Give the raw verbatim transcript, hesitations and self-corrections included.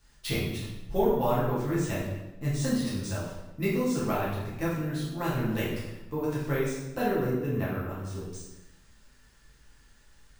changed, poured water over his head, and scented himself. Nicholas arrived at the governor's rather late, but with the phrase "better late than never" on his lips.